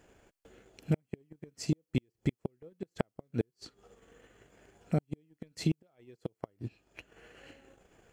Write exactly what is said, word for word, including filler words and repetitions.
Now here you can see a P S P folder. Just tap on this. Now here you can see the I S O file.